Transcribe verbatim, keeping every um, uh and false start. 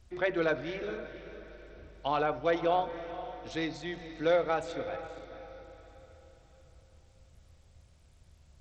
Près de la ville, en la voyant, Jésus pleura sur elle.